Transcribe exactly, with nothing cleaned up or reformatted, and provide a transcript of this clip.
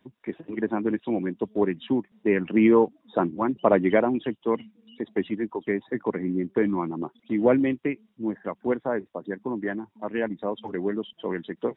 que está ingresando en este momento por el sur del río San Juan para llegar a un sector específico que es el corregimiento de Nuanamá. Igualmente, nuestra Fuerza Espacial Colombiana ha realizado sobrevuelos sobre el sector